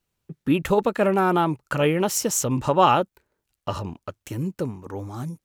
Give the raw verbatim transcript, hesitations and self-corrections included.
पीठोपकरणानां क्रयणस्य सम्भवात् अहम् अत्यन्तं रोमाञ्चितः।